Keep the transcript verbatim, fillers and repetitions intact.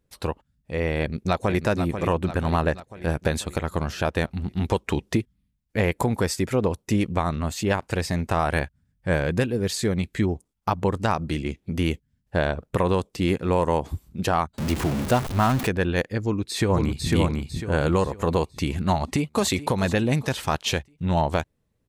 Eh, la qualità di Rode, bene o male, eh, penso che la conosciate un, un po' tutti, e con questi prodotti vanno sia a presentare eh, delle versioni più abbordabili di eh, prodotti loro già di punta, ma anche delle evoluzioni, evoluzioni di eh, loro prodotti noti, così come delle interfacce nuove.